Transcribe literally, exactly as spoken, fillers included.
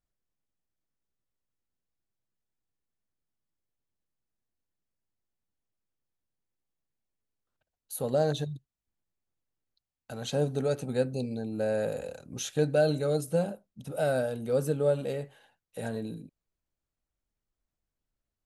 بس والله انا شايف انا شايف دلوقتي بجد ان ال- مشكله بقى الجواز ده بتبقى الجواز اللي هو الايه، يعني